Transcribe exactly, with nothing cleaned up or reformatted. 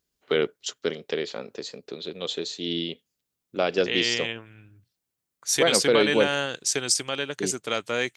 pero súper interesantes. Entonces no sé si la hayas visto. Em, si no Bueno, estoy pero mal, es igual, la, si no estoy mal, es la que sí. se trata de